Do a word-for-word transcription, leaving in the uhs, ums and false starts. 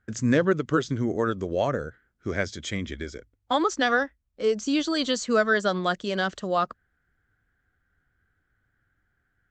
It's never the person who ordered the water who has to change it, is it? Almost never. It's usually just whoever is unlucky enough to walk